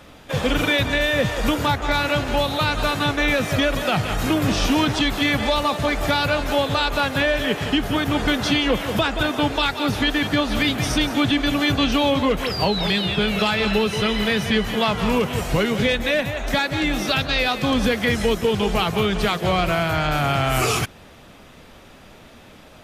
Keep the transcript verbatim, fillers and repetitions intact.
René, numa carambolada na meia esquerda, num chute que bola foi carambolada nele e foi no cantinho, batendo o Marcos Felipe aos vinte e cinco, diminuindo o jogo, aumentando a emoção nesse Fla-Flu. Foi o René, camisa meia dúzia, quem botou no barbante agora.